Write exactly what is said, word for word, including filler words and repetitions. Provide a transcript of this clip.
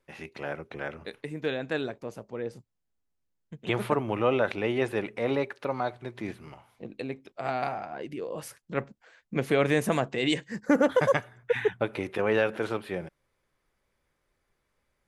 Sí, claro, claro. E- Es intolerante a la lactosa, por eso. ¿Quién formuló las leyes del electromagnetismo? El electro... Ay, Dios. Rap- Me fui a orden esa materia. Ok, te voy a dar tres opciones.